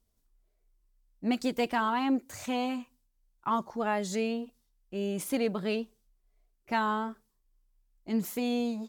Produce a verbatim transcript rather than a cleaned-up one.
mais qui était quand même très encouragé et célébré quand une fille